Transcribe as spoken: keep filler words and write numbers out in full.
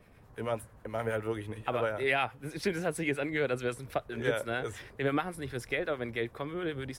Machen wir halt wirklich nicht. Aber, aber ja, ja das, stimmt, das hat sich jetzt angehört, als wäre es ein, ein ja, Witz, ne? Nee, wir machen es nicht fürs Geld, aber wenn Geld kommen würde, würde ich